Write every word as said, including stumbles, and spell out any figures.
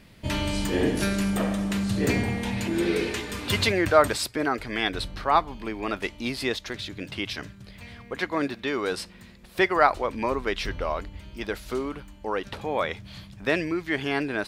Spin. Spin. Good. Teaching your dog to spin on command is probably one of the easiest tricks you can teach him. What you're going to do is figure out what motivates your dog, either food or a toy, then move your hand in a